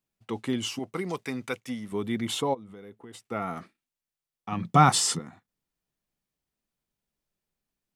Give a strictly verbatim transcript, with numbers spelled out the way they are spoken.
che il suo primo tentativo di risolvere questa impasse